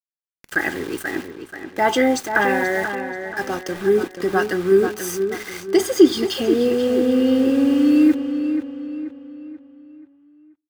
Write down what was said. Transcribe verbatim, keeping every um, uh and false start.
For every reason. Every reason. Badgers, Badgers are, are about the root. They're about the roots. About the roots. This is a U K